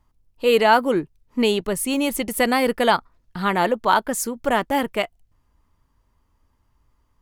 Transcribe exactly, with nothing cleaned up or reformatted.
Hey ராகுல், நீ இப்ப சீனியர் சிட்டிசனா இருக்கலாம், ஆனாலும் பாக்க சூப்பரா தான் இருக்க.